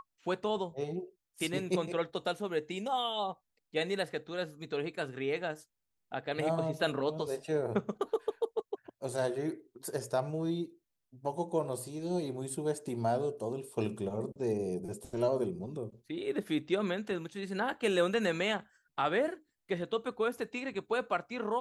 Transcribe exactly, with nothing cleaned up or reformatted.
Fue todo. ¿Eh? Tienen sí. control total sobre ti. No, ya ni las criaturas mitológicas griegas. Acá en México no, sí están rotos. De hecho, o sea, yo, está muy poco conocido y muy subestimado todo el folclore de, de este lado del mundo. Sí, definitivamente. Muchos dicen, ah, que el león de Nemea. A ver, que se tope con este tigre que puede partir